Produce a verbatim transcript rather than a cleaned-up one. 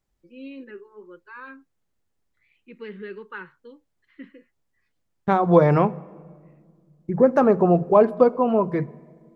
Medellín, luego Bogotá y pues luego Pasto. Ah, bueno. Y cuéntame como cuál fue como que